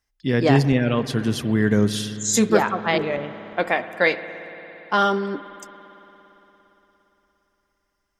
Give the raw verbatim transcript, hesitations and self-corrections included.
Yeah, yeah. Disney adults are just weirdos. Super yeah, fun. I agree. Okay, great. Um,